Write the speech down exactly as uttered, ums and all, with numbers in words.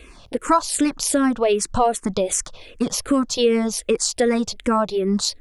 The cross slipped sideways past the disc, its courtiers, its stellated guardians,